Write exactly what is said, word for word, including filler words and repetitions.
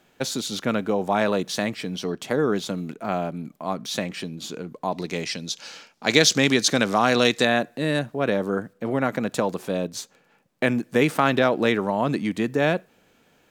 This is going to go violate sanctions or terrorism um, uh, sanctions uh, obligations. I guess maybe it's going to violate that. Eh, whatever. And we're not going to tell the feds. And they find out later on that you did that.